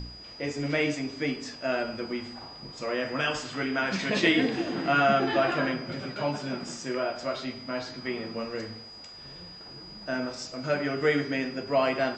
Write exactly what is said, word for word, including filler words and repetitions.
It's an amazing feat um, that we've, sorry, everyone else has really managed to achieve um, by coming from different continents to, uh, to actually manage to convene in one room. Um, I hope you'll agree with me that the bride and